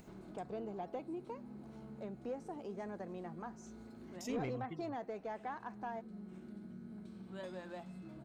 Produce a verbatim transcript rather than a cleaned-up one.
que aprendes la técnica, empiezas y ya no terminas más. Sí, Yo, imagínate que acá hasta... Ve, ve, ve.